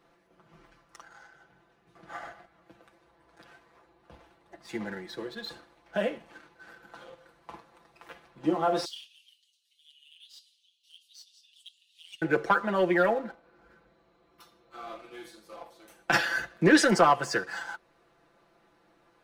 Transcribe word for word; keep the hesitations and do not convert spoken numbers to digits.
It's human resources. Hey, you don't have a a department of your own? Uh, the nuisance officer. Nuisance officer.